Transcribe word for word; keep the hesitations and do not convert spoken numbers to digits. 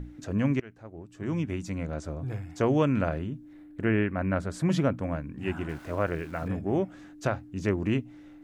전용기를 타고 조용히 베이징에 가서 네. 저우언라이를 만나서 스무 시간 동안 얘기를 야. 대화를 나누고 네. 자 이제 우리